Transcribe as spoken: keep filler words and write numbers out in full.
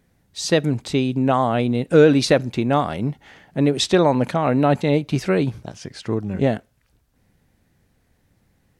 seventy-nine, in early seventy-nine, and it was still on the car in nineteen eighty-three. That's extraordinary. Yeah.